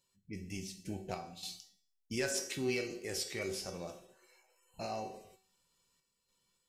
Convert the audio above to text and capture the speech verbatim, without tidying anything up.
with these two terms, S Q L, S Q L Server. Uh,